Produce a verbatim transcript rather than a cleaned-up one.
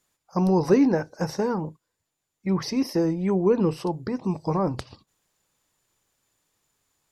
Amuḍin ata iwet-it yiwen n uṣubbid meqqren.